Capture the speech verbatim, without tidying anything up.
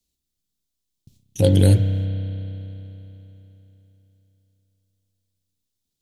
Instagram.